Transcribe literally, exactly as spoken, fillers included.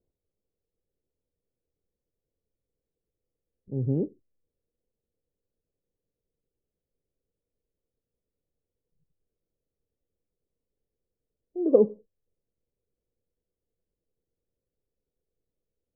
Uhum. Não.